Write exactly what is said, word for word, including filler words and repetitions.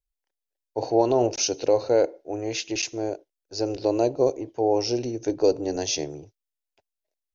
"Pochłonąwszy trochę, unieśliśmy zemdlonego i położyli wygodnie na ziemi."